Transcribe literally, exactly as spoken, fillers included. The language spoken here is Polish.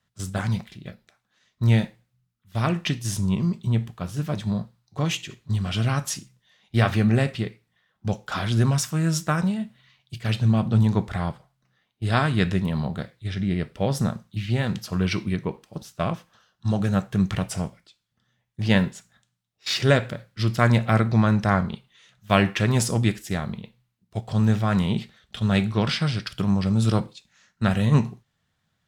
zdanie klienta. Nie walczyć z nim i nie pokazywać mu: gościu, nie masz racji, ja wiem lepiej, bo każdy ma swoje zdanie i każdy ma do niego prawo. Ja jedynie mogę, jeżeli je poznam i wiem, co leży u jego podstaw, mogę nad tym pracować. Więc ślepe rzucanie argumentami, walczenie z obiekcjami, pokonywanie ich to najgorsza rzecz, którą możemy zrobić. Na rynku